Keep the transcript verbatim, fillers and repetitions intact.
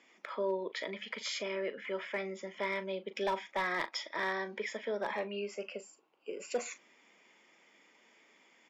pulled, and if you could share it with your friends and family, we'd love that, um, because I feel that her music is it's just